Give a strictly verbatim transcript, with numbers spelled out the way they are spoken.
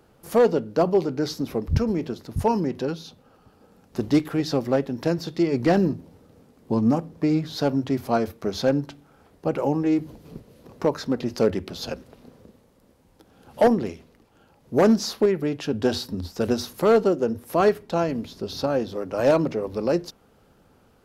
Further double the distance from two meters to four meters, the decrease of light intensity again will not be seventy-five percent, but only approximately thirty percent. Only once we reach a distance that is further than five times the size or diameter of the light,